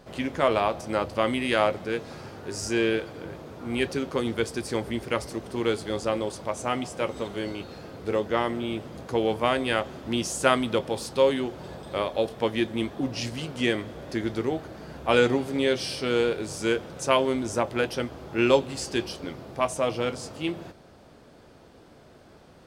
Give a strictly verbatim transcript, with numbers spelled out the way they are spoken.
Kilka lat na dwa miliardy z nie tylko inwestycją w infrastrukturę związaną z pasami startowymi, drogami kołowania, miejscami do postoju, odpowiednim udźwigiem tych dróg, ale również z całym zapleczem logistycznym, pasażerskim.